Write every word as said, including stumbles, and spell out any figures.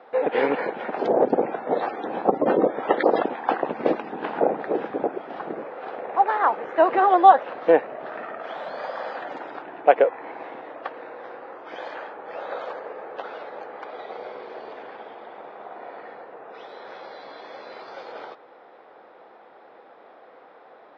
Oh wow, it's still going, look. Yeah. Back up.